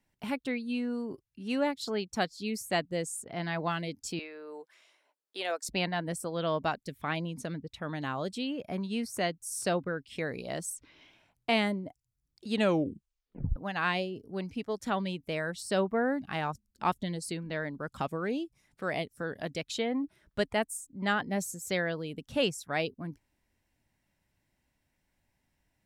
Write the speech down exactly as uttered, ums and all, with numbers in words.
Hector, you you actually touched, you said this, and I wanted to, you know, expand on this a little about defining some of the terminology. And you said sober curious. And, you know, when I when people tell me they're sober, I often assume they're in recovery for for addiction, but that's not necessarily the case, right? When